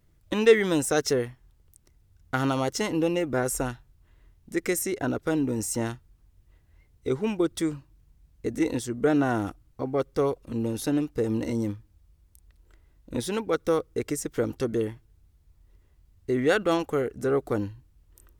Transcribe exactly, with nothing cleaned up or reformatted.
Nde Women Sacher. Ahanamache ndone basa. Dikesi anapa ndonsia. Ehumbotu edi nsubra na oboto ndonsono mpem na enyim. Nsunu boto ekisi pram tober. Ewia donkor derokon.